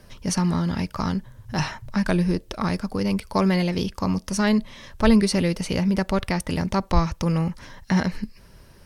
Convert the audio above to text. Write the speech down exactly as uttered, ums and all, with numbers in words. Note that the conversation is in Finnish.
ja samaan aikaan äh, aika lyhyt aika kuitenkin, kolme neljä viikkoa, mutta sain paljon kyselyitä siitä, mitä podcastille on tapahtunut. Äh,